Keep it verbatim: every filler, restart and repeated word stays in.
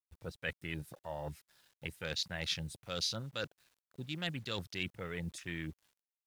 perspective of a First Nations person, but could you maybe delve deeper into